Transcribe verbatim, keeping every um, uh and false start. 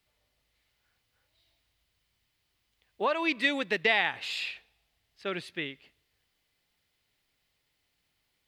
What do we do with the dash, so to speak?